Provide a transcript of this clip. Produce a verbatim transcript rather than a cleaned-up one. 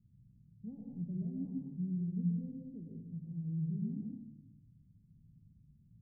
What are the landmarks near Woodward Street at Arizona?